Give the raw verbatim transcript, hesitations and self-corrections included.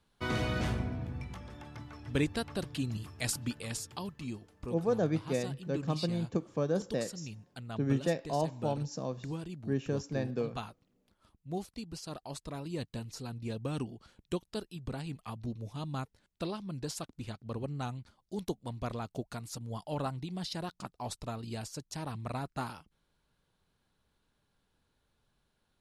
Berita terkini S B S Audio. Over the weekend, the company took further steps to reject all forms of racial slander. Mufti Besar Australia dan Selandia Baru, Doktor Ibrahim Abu Muhammad, telah mendesak pihak berwenang untuk memperlakukan semua orang di masyarakat Australia secara merata.